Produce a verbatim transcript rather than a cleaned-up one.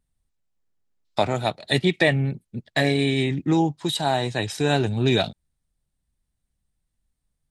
ขอโทษครับไอ้ที่เป็นไอ้รูปผู้ชายใส่เสื้อเหลือง